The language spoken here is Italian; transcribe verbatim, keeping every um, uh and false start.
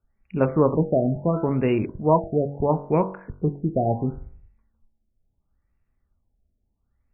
la sua presenza con dei walk walk walk walk eccitati.